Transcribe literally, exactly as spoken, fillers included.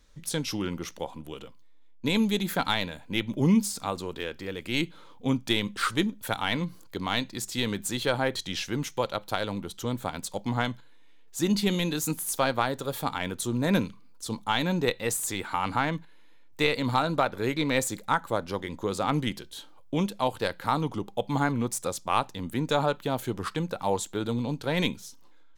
siebzehn Schulen gesprochen wurde. Nehmen wir die Vereine neben uns, also der D L R G, und dem Schwimmverein, gemeint ist hier mit Sicherheit die Schwimmsportabteilung des Turnvereins Oppenheim, sind hier mindestens zwei weitere Vereine zu nennen. Zum einen der S C Hahnheim, der im Hallenbad regelmäßig Aquajogging-Kurse anbietet. Und auch der Kanuclub Oppenheim nutzt das Bad im Winterhalbjahr für bestimmte Ausbildungen und Trainings.